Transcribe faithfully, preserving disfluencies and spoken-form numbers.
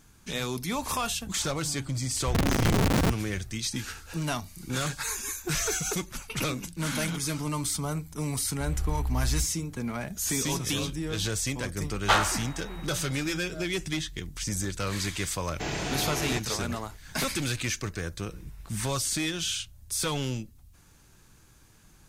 É o Diogo Rocha. Gostavas de ser conhecido só como Diogo, o nome artístico? Não. Não? Pronto. Não tem, por exemplo, um nome sonante, um sonante como, como a Jacinta, não é? Sim, ou Tim. A Jacinta, a cantora Jacinta, da família da, da Beatriz, que é preciso dizer, estávamos aqui a falar. Mas faz aí, então, anda lá. Então temos aqui os Perpétua, que vocês são